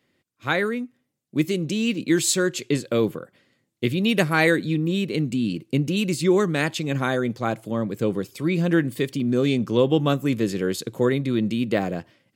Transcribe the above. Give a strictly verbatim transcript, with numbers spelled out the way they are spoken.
Hiring? With Indeed, your search is over. If you need to hire, you need Indeed. Indeed is your matching and hiring platform with over three hundred fifty million global monthly visitors, according to Indeed data,